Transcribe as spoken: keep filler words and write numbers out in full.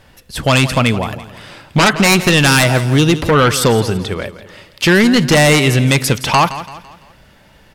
twenty twenty-one. Mark, Nathan, and I have really poured our souls into it. During the day is a mix of talk